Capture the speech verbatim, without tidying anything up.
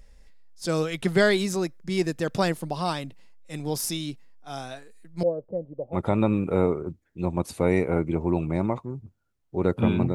So it could very easily be that they're playing from behind, and we'll see uh, more of Kenji behind. Man kann dann äh, nochmal zwei äh, Wiederholungen mehr machen, oder kann mhm. man dann